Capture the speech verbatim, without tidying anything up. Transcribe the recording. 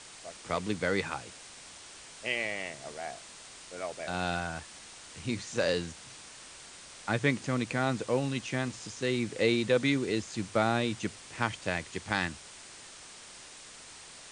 Probably very high. Yeah, all right. But all bad. Uh, he says, I think Tony Khan's only chance to save A E W is to buy J- hashtag Japan.